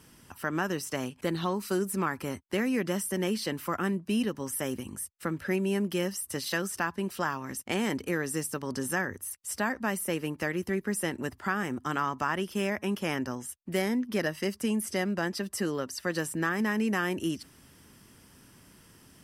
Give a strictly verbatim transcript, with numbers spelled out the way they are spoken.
For Mother's Day, then Whole Foods Market. They're your destination for unbeatable savings. From premium gifts to show-stopping flowers and irresistible desserts. Start by saving thirty-three percent with Prime on all body care and candles. Then get a fifteen stem bunch of tulips for just nine ninety-nine each.